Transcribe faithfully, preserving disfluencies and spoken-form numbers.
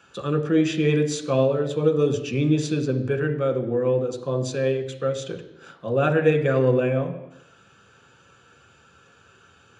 It's unappreciated scholars, one of those geniuses embittered by the world, as Conseil expressed it, a latter-day Galileo.